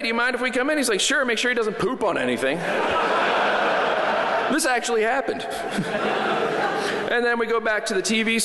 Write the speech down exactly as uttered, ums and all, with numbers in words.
do you mind if we come in? He's like, sure, make sure he doesn't poop on anything. This actually happened. And then we go back to the T V